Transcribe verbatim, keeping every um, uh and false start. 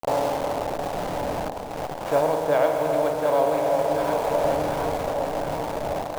شهر التعبد والتراويح